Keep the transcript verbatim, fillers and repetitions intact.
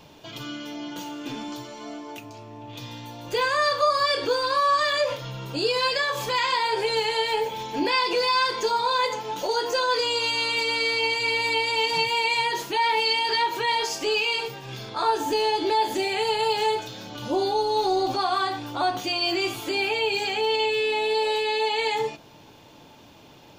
Te volt baj, jön a felhő, meglátod, utolér, fehérre festi a zöld mezőt, hóban a téli szél.